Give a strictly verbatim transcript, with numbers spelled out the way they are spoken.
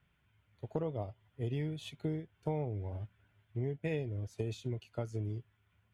ところが、エリウシクトーンは、ニムペイの制止も聞かずに、